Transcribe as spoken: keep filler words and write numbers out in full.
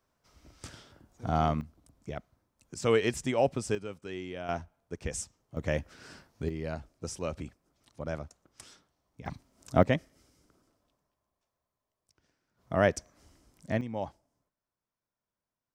Um, yeah. So it's the opposite of the uh, the kiss. Okay. The uh, the Slurpee, whatever. Yeah. Okay. All right. Any more?